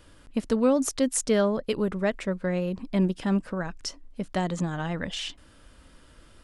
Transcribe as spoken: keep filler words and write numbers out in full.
If the world stood still, it would retrograde and become corrupt, if that is not Irish.